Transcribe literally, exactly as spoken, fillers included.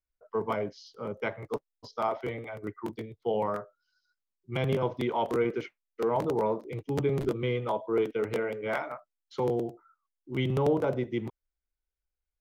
provides uh, technical staffing and recruiting for many of the operators around the world, including the main operator here in Guyana. So we know that the demand